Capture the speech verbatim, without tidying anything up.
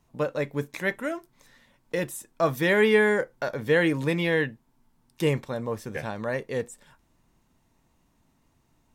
But like with Trick Room, it's a very, a very linear game plan most of the yeah. time, right? It's